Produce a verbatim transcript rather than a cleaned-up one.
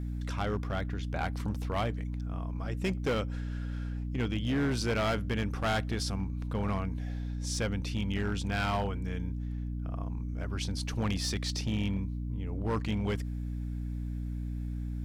chiropractors back from thriving. Um, I think the, you know, the years that I've been in practice, I'm going on seventeen years now, and then um, ever since twenty sixteen, you know, working with